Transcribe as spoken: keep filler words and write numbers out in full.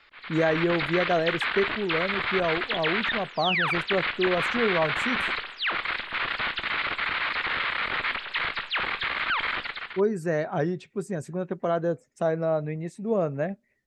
E aí eu vi a galera especulando que a, a última parte, não sei se tu, tu assistiu o Round seis? Pois é, aí tipo assim, a segunda temporada sai na- no início do ano, né?